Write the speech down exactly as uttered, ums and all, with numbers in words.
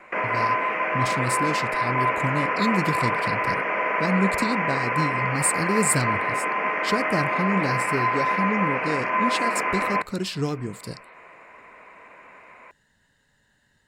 و ماشین اصلاحش رو تعمیر کنه، این دیگه خیلی کمتره. و نکته بعدی مسئله زمان هست. شاید در همون لحظه یا همون موقع اون شخص بخواد کارش راه بیفته،